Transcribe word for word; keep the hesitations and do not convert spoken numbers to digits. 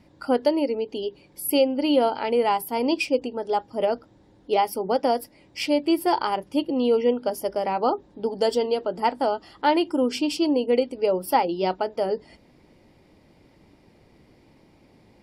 खत निर्मिती, सेंद्रिय आणि रासायनिक शेतीमधला फरक, यासोबतच शेतीचं आर्थिक नियोजन कसं करावं, दुग्धजन्य पदार्थ आणि कृषीशी निगडित व्यवसाय याबद्दल